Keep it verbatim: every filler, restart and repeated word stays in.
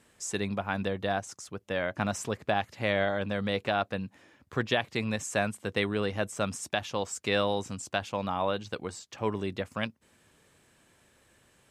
sitting behind their desks with their kind of slick-backed hair and their makeup and projecting this sense that they really had some special skills and special knowledge that was totally different.